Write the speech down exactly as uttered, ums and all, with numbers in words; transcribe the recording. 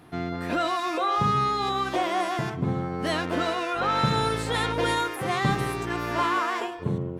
Corroded, their corrosion will testify